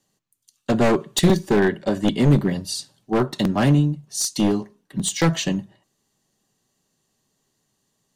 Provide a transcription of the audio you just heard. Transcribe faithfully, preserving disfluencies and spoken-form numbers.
About two-thirds of the immigrants worked in mining, steel, construction,